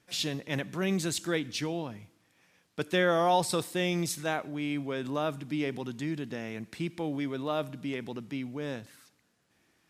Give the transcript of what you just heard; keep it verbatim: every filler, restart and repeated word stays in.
and it brings us great joy. But there are also things that we would love to be able to do today and people we would love to be able to be with.